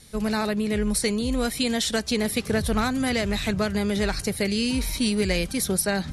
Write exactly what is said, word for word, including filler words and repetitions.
يوم العالمي للمسنين، وفي نشرتنا فكرة عن ملامح البرنامج الاحتفالي في ولاية سوسة.